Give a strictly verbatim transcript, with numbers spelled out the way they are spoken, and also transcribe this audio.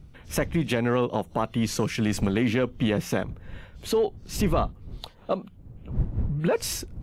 Secretary General of Parti Socialist Malaysia, P S M. So, Siva, um, let's